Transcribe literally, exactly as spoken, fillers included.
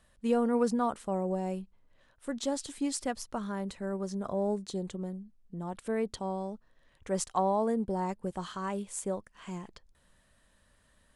The owner was not far away, for just a few steps behind her was an old gentleman, not very tall, dressed all in black with a high silk hat.